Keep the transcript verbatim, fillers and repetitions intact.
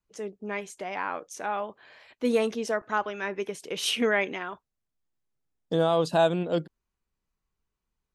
it's a nice day out. So the Yankees are probably my biggest issue right now. You know, I was having a